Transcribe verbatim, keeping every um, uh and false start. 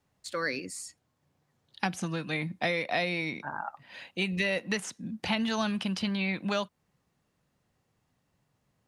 stories. Absolutely. I, I wow. the this pendulum continue will